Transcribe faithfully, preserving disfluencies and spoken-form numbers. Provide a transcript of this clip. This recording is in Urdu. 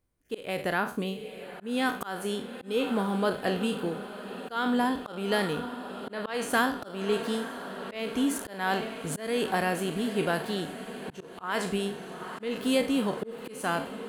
کے اعتراف میں میاں قاضی نیک محمد علوی کو کاملال قبیلہ نے نوائیسال قبیلے کی پینتیس کنال زرعی اراضی بھی ہبہ کی، جو آج بھی ملکیتی حقوق کے ساتھ